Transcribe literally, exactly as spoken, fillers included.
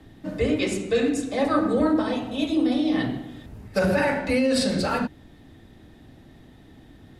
The biggest boots ever worn by any man. The fact is, since I